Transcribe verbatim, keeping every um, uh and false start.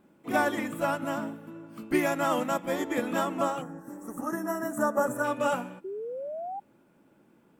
Kali sana, pia naona pay bill number sufuri nane saba saba.